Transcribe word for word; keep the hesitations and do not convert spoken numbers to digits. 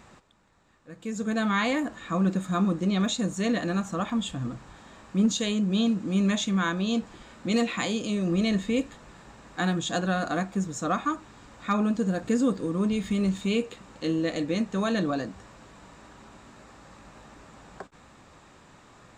ركزوا كده معايا، حاولوا تفهموا الدنيا ماشيه ازاي، لان انا صراحه مش فاهمه مين شايل مين، مين ماشي مع مين، مين الحقيقي ومين الفيك. انا مش قادره اركز بصراحه. حاولوا انتوا تركزوا وتقولوا لي فين الفيك، البنت ولا الولد.